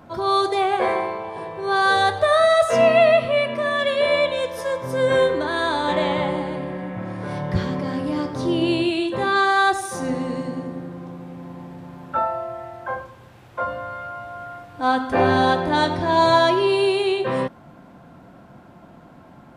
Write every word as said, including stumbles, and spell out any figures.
ここで私光に包まれ輝き出す暖かい